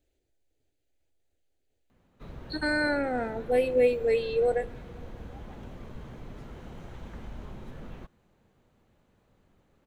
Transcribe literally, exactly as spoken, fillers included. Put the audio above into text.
हाँ, वही वही वही। और